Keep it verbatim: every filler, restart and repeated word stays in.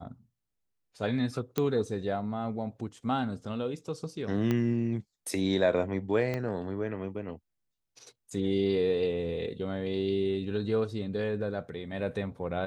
Sale en este octubre, se llama One Punch Man. ¿Usted no lo ha visto, socio? Mm, sí, la verdad es muy bueno, muy bueno, muy bueno. Sí, eh, yo me vi, yo los llevo siguiendo desde la primera temporada